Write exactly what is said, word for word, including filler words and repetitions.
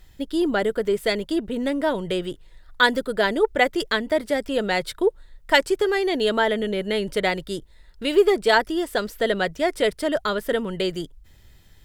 దేశానికి మరొక దేశానికి భిన్నంగా ఉండేవి, అందుకుగాను ప్రతి అంతర్జాతీయ మ్యాచ్కు ఖచ్చితమైన నియమాలను నిర్ణయించడానికి వివిధ జాతీయ సంస్థల మధ్య చర్చలు అవసరం ఉండేది.